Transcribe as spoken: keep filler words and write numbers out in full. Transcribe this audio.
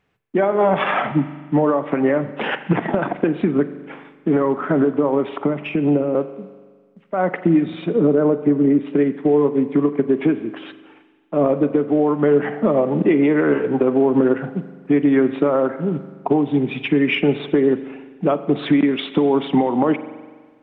Yeah, uh, more often, yeah. This is a, you know, one hundred dollars question. Uh, fact is relatively straightforward if you look at the physics. Uh, that the warmer um, air and the warmer periods are causing situations where the atmosphere stores more moisture.